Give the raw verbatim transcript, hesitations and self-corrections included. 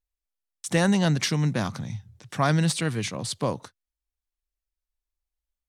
Standing on the Truman balcony, the Prime Minister of Israel spoke